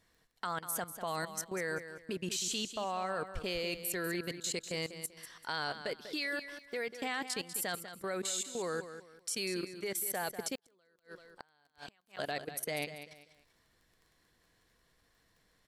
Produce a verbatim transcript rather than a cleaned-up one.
on some farms where maybe sheep are, or pigs, or even chickens. Uh, but here, they're attaching some brochure to this uh, particular uh, pamphlet, I would say.